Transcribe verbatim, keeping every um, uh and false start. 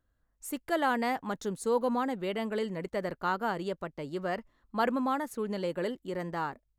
சிக்கலான மற்றும் சோகமான வேடங்களில் நடித்ததற்காக அறியப்பட்ட இவர், மர்மமான சூழ்நிலைகளில் இறந்தார்.